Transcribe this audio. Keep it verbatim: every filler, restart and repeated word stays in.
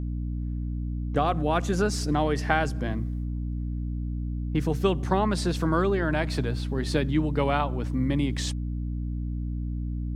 God watches us and always has been. He fulfilled promises from earlier in Exodus where he said, you will go out with many experiences.